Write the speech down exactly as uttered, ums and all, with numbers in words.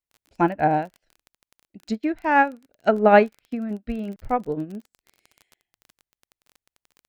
planet Earth, do you have a life human being problems?